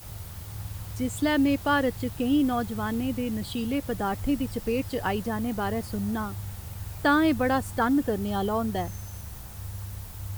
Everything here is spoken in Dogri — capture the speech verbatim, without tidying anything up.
जिसलै में भारत च केईं नौजवानें दे नशीले पदार्थें दी चपेट च आई जाने बारै सुननां तां एह् बड़ा सटन्न करने आह्‌ला होंदा ऐ।